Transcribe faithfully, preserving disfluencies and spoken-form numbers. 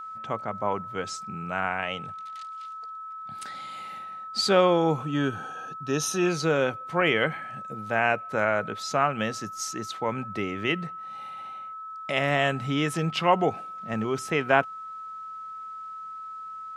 talk about verse nine. So you, this is a prayer that uh, the psalmist, it's it's from David, and he is in trouble, and he will say that